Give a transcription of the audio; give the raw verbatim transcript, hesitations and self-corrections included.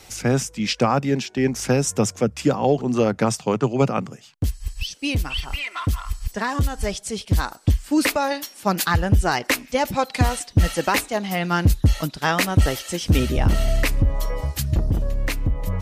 fest, die Stadien stehen fest, das Quartier auch. Unser Gast heute, Robert Andrich. Spielmacher. Spielmacher. dreihundertsechzig Grad. Fußball von allen Seiten. Der Podcast mit Sebastian Hellmann und dreihundertsechzig Media.